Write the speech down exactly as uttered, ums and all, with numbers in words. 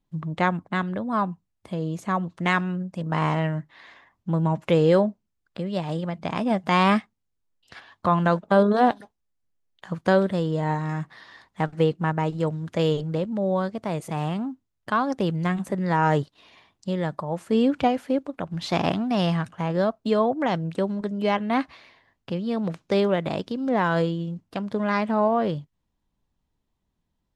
phần trăm một năm đúng không? Thì sau một năm thì bà mười một triệu, kiểu vậy bà trả cho ta. Còn đầu tư á, đầu tư thì à, là việc mà bà dùng tiền để mua cái tài sản có cái tiềm năng sinh lời, như là cổ phiếu, trái phiếu, bất động sản nè, hoặc là góp vốn làm chung kinh doanh á, kiểu như mục tiêu là để kiếm lời trong tương lai thôi.